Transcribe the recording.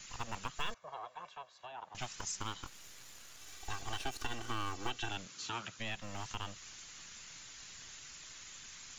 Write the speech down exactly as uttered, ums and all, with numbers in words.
دخلت وقعت صغير شفت الصراحة أنا شفت إنها مجرد سؤال كبير إنه مثلا